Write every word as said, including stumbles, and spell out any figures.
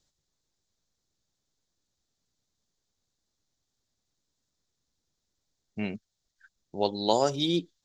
مم. والله